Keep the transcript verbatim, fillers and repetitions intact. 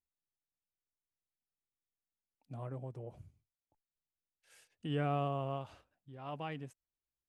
なるほど。いやー、やばいです。